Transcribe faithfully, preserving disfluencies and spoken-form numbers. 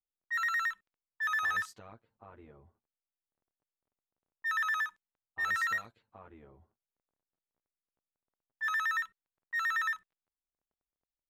iStock Audio. iStock Audio.